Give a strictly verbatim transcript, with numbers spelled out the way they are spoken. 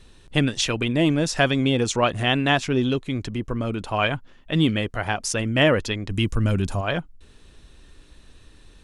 Him that shall be nameless, having me at his right hand, naturally looking to be promoted higher, and you may perhaps say meriting to be promoted higher.